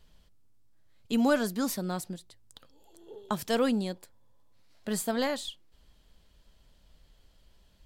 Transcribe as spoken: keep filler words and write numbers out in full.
И мой разбился насмерть, а второй нет. Представляешь?